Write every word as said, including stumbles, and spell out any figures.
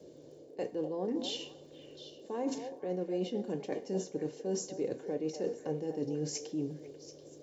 At the launch, five renovation contractors were the first to be accredited under the new scheme.